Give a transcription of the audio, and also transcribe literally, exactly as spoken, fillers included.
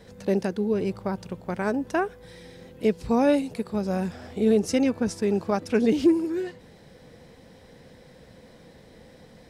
trentadue e quattro quaranta. E poi che cosa? Io insegno questo in quattro lingue.